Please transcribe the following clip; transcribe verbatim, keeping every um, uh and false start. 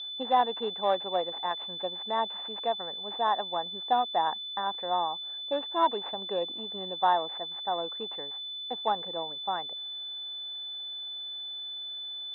His attitude towards the latest actions of His Majesty's government was that of one who felt that, after all, there was probably some good even in the vilest of his fellow creatures, if one could only find it.